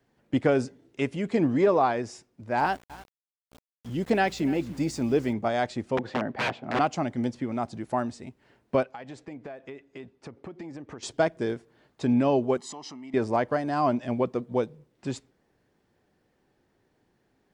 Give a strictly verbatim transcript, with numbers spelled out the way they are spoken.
Because if you can realize that, you can actually make decent living by actually focusing on your passion. I'm not trying to convince people not to do pharmacy, but I just think that it, it to put things in perspective, to know what social media is like right now, and, and what the what just